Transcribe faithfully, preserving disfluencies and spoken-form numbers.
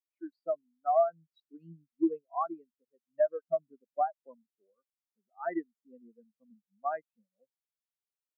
capture some non-stream viewing audience that had never come to the platform before, because I didn't see any of them coming to my channel.